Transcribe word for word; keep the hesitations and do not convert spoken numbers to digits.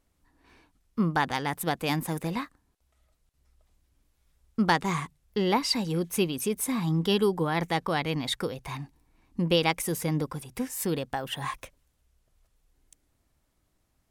Bada latz batean zaudela? Bada, lasai utzi bizitza aingeru goardakoaren eskuetan. Berak zuzenduko ditu zure pausoak.